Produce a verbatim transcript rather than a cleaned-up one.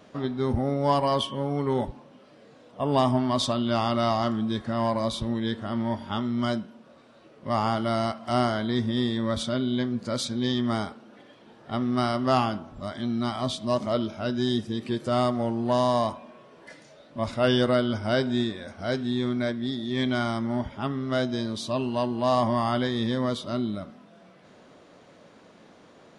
عبده ورسوله. اللهم صل على عبدك ورسولك محمد وعلى آله وسلم تسليما. أما بعد، فإن أصدق الحديث كتاب الله، وخير الهدي هدي نبينا محمد صلى الله عليه وسلم،